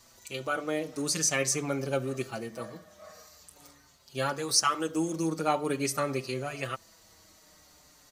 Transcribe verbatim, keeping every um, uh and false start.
एक बार मैं दूसरी साइड से मंदिर का व्यू दिखा देता हूँ। यहाँ देखो सामने दूर दूर तक आपको रेगिस्तान दिखेगा। यहाँ